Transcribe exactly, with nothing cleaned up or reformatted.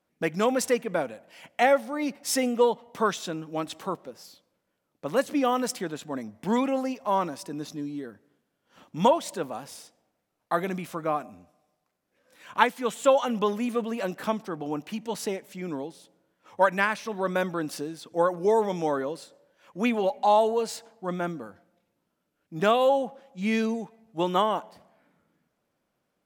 Make no mistake about it. Every single person wants purpose. But let's be honest here this morning, brutally honest in this new year. Most of us are going to be forgotten. I feel so unbelievably uncomfortable when people say at funerals or at national remembrances or at war memorials, we will always remember. No, you will not.